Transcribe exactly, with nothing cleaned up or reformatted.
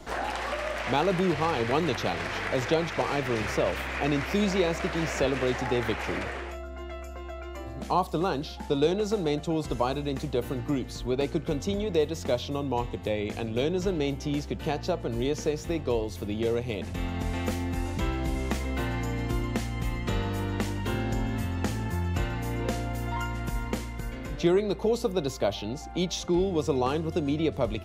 Malibu High won the challenge, as judged by Ivor himself, and enthusiastically celebrated their victory. After lunch, the learners and mentors divided into different groups where they could continue their discussion on market day, and learners and mentees could catch up and reassess their goals for the year ahead. During the course of the discussions, each school was aligned with a media publication